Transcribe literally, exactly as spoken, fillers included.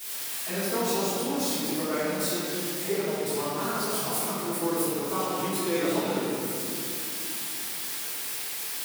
En dat kan zelfs onderzoeken waarbij mensen helemaal dramatisch afhankelijk worden van bepaalde rituele handelingen.